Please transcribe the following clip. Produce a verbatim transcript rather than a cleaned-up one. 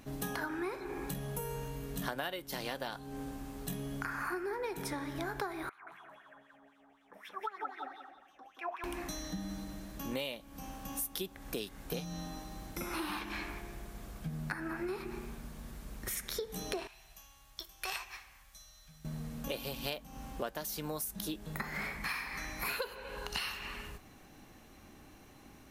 ダメ？離れちゃやだ。離れちゃやだよ。ねえ、好きって言って。ねえ、あのね、好きって言って。えへへ、私も好き。